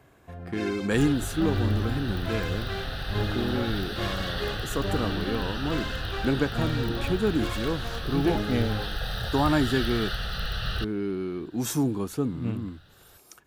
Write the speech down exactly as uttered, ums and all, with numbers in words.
그 메인 슬로건으로 했는데 그걸 어, 썼더라고요. 뭐 명백한 표절이죠. 그리고 네. 또 하나 이제 그, 그 우스운 것은 음.